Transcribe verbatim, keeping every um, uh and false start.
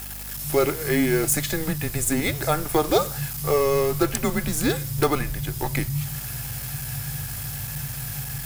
For a sixteen bit it is eight, and for the uh, thirty-two bit is a double integer. Okay.